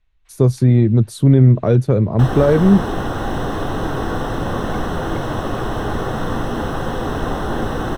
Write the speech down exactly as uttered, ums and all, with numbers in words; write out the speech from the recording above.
dass sie mit zunehmendem Alter im Amt bleiben.